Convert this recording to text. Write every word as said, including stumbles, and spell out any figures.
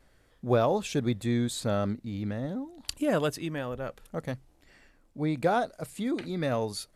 Well, should we do some email? Yeah, let's email it up. Okay. We got a few emails